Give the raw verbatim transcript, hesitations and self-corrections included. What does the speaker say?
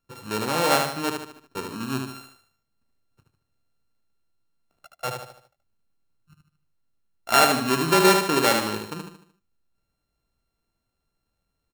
Abi yedide beş de ilerliyorsun.